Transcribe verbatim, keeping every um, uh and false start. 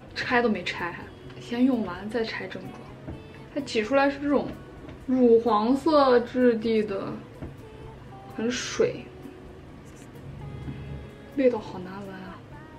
拆都没拆，先用完再拆正装。它挤出来是这种乳黄色质地的，很水，味道好难闻啊！